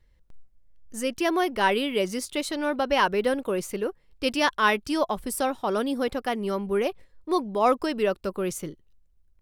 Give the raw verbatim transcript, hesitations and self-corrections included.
যেতিয়া মই গাড়ীৰ ৰেজিষ্ট্ৰেশ্যনৰ বাবে আৱেদন কৰিছিলো তেতিয়া আৰ টি অ' অফিচৰ সলনি হৈ থকা নিয়মবোৰে মোক বৰকৈ বিৰক্ত কৰিছিল।